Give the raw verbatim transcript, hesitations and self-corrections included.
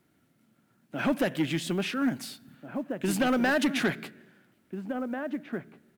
I hope that gives you some assurance. I hope that. Because it's not a magic trick. Because it's not a magic trick.